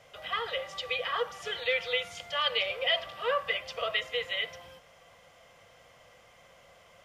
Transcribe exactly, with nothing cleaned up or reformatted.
Palace to be absolutely stunning and perfect for this visit.